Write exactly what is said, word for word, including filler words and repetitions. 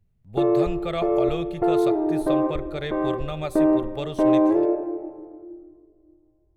ବୁଦ୍ଧଙ୍କର ଅଲୌକିକ ଶକ୍ତି ସମ୍ପର୍କରେ ପୂର୍ଣ୍ଣମାସୀ ପୂର୍ବରୁ ଶୁଣିଥିଲେ।